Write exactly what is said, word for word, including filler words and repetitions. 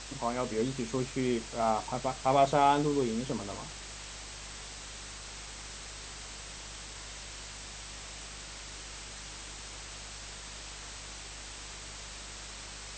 朋友，比如一起出去啊爬爬爬爬山、露露营什么的吗？